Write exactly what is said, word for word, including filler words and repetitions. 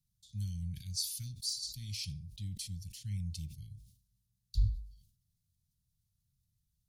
known as Phelps Station due to the train depot.